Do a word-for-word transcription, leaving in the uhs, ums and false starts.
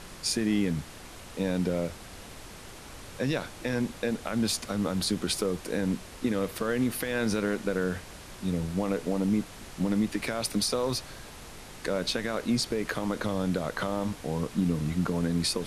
city, and and uh, and yeah, and and I'm just I'm I'm super stoked. And you know, for any fans that are that are you know want to want to meet want to meet the cast themselves, uh, check out east bay comic con dot com, or you know you can go on any social